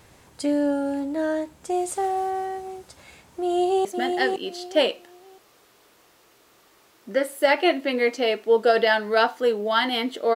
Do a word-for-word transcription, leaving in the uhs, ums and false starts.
Do not desert me. Of each tape. The second finger tape will go down roughly one inch or